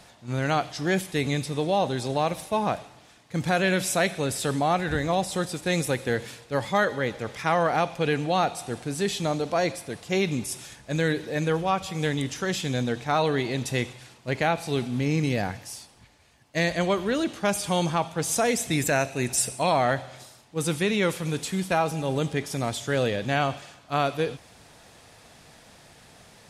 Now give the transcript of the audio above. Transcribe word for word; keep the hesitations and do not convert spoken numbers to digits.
and they're not drifting into the wall. There's a lot of thought. Competitive cyclists are monitoring all sorts of things like their, their heart rate, their power output in watts, their position on their bikes, their cadence, and they're, and they're watching their nutrition and their calorie intake like absolute maniacs. And, and what really pressed home how precise these athletes are was a video from the two thousand Olympics in Australia. Now, uh, the